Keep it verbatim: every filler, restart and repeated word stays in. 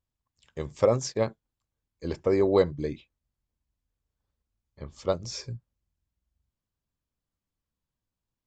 En Francia, el estadio Wembley. En Francia,